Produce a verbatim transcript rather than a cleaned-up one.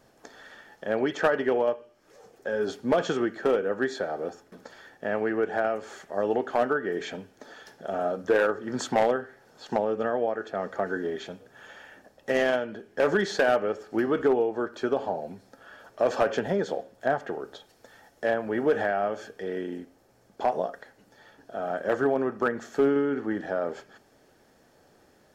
And we tried to go up as much as we could every Sabbath, and we would have our little congregation uh, there, even smaller, smaller than our Watertown congregation. And every Sabbath, we would go over to the home of Hutch and Hazel afterwards, and we would have a potluck. Uh, everyone would bring food. We'd have